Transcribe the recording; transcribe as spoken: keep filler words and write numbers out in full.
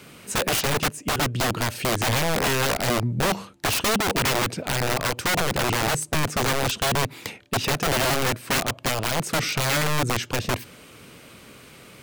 erscheint jetzt Ihre Biografie. Sie haben äh, ein Buch geschrieben oder mit einer Autorin, mit einem Journalisten zusammengeschrieben. Ich hatte die Gelegenheit, vorab da reinzuschauen. Sie sprechen